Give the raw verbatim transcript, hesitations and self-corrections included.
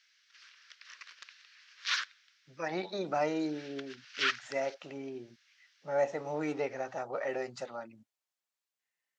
वही भाई, एग्ज़ैक्टली। मैं वैसे मूवी देख रहा था वो एडवेंचर वाली।